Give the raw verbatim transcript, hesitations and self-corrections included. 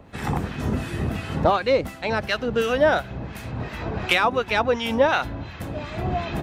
Rồi đi, anh là kéo từ từ thôi nhá. Kéo vừa kéo vừa nhìn nhá.